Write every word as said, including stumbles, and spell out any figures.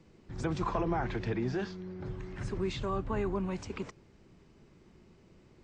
Is that what you call a martyr, Teddy, is it? So we should all buy a one-way ticket